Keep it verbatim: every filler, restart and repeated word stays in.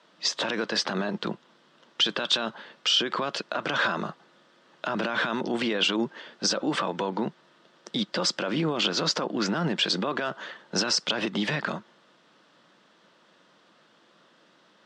Starego Testamentu. Przytacza przykład Abrahama. Abraham uwierzył, zaufał Bogu i to sprawiło, że został uznany przez Boga za sprawiedliwego.